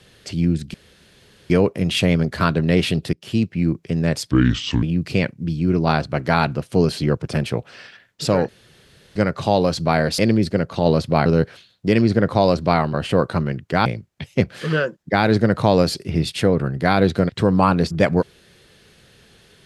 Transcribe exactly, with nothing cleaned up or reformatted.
to use guilt and shame and condemnation to keep you in that space so you can't be utilized by God the fullest of your potential. So right. going to call us by our enemy's going to call us by other. The enemy's going to call us by our shortcoming. God, God is going to call us his children. God is going to remind us that we're